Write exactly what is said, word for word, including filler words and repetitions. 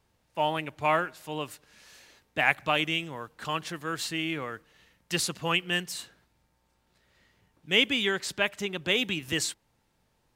falling apart, full of backbiting or controversy or disappointment. Maybe you're expecting a baby this week.